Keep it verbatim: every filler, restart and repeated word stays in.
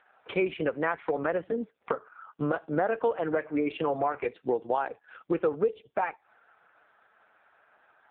of natural medicines for me medical and recreational markets worldwide, with a rich back